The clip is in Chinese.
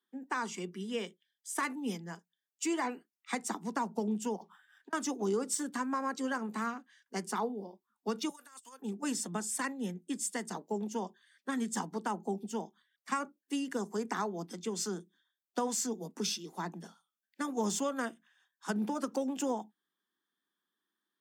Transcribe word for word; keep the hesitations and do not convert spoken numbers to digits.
大学毕业三年了，居然还找不到工作。那就我有一次他妈妈就让他来找我，我就问他说，你为什么三年一直在找工作，那你找不到工作？他第一个回答我的就是都是我不喜欢的。那我说呢，很多的工作